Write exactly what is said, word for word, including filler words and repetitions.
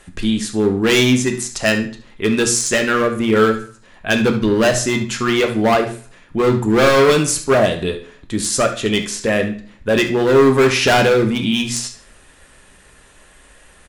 Peace will raise its tent in the center of the earth, and the blessed tree of life will grow and spread to such an extent that it will overshadow the east